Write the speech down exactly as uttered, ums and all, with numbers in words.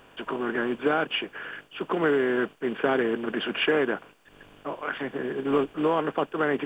su come organizzarci, su come pensare non risucceda. No, lo, lo hanno fatto bene